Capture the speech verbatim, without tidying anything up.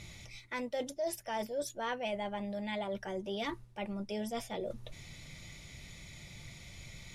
En tots dos casos va haver d'abandonar l'alcaldia per motius de salut.